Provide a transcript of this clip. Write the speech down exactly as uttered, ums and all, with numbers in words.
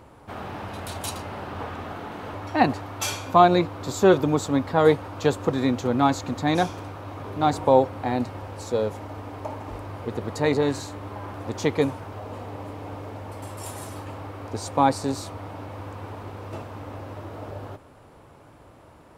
And finally, to serve the mussel curry, just put it into a nice container, nice bowl, and serve with the potatoes, the chicken, the spices.